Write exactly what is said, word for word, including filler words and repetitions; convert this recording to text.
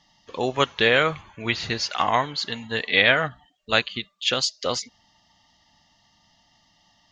over there with his arms in the air like he just doesn't